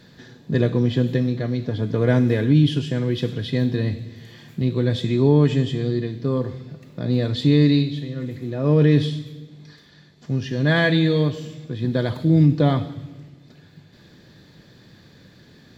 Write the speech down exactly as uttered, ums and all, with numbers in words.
de la Comisión Técnica Mixta Salto Grande, Alviso, señor vicepresidente Nicolás Irigoyen, señor director Daniel Arcieri, señores legisladores, funcionarios, presidenta de la Junta,